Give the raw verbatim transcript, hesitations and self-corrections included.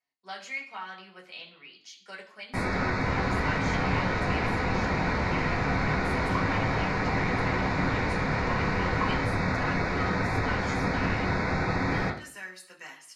Luxury quality within reach. Go to quince dot com slash deserves the best.